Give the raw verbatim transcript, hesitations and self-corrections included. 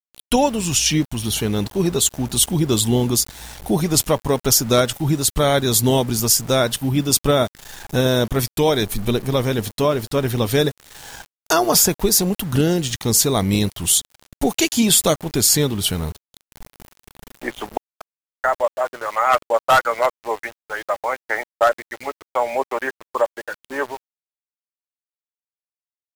todos os tipos, Luiz Fernando, corridas curtas, corridas longas, corridas para a própria cidade, corridas para áreas nobres da cidade, corridas para é, para Vitória, Vila Velha Vitória, Vitória Vila Velha. Há uma sequência muito grande de cancelamentos. Por que que isso está acontecendo, Luiz Fernando? Isso. Boa tarde, Leonardo. Boa tarde aos nossos ouvintes aí da Band, que a gente sabe que muitos são motoristas por aplicativo.